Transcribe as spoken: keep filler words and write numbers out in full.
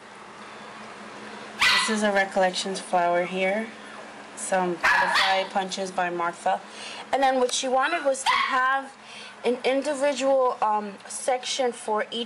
This is a Recollections flower here. Some butterfly punches by Martha. And then what she wanted was to have an individual um, section for each